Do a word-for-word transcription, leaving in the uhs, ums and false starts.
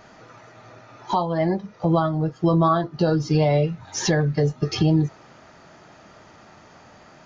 Holland, along with Lamont Dozier, served as the team's